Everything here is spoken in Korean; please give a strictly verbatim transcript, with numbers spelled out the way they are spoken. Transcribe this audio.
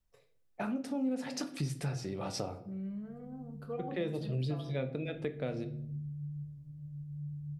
깡통이랑 살짝 비슷하지, 맞아. 음, 그런 것도 그렇게 해서 재밌다. 점심시간 끝날 때까지